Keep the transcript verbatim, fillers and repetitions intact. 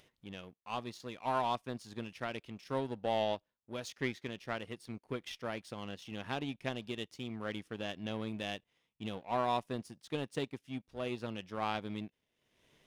you know, obviously our offense is going to try to control the ball. West Creek's going to try to hit some quick strikes on us. You know, how do you kind of get a team ready for that, knowing that, you know, our offense, it's going to take a few plays on a drive? I mean,